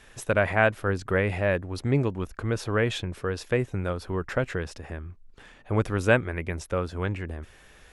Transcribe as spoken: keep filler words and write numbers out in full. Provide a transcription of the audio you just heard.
that I had for his grey head was mingled with commiseration for his faith in those who were treacherous to him, and with resentment against those who injured him.